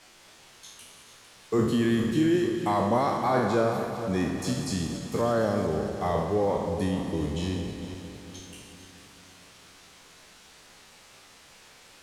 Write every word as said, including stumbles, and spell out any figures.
Okirikiri agba aja n'etiti triangle abụọ dị ojii.